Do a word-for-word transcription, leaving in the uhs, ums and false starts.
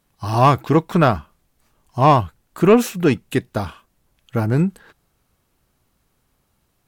아, 그렇구나. 아, 그럴 수도 있겠다. 라는